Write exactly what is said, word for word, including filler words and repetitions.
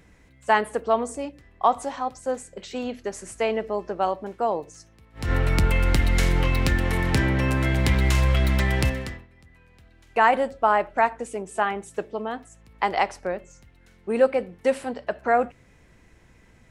Science diplomacy also helps us achieve the Sustainable Development Goals. Guided by practicing science diplomats and experts, we look at different approaches